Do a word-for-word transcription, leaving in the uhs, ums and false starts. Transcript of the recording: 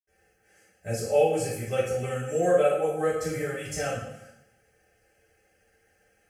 As always, if you'd like to learn more about what we're up to here at eTown,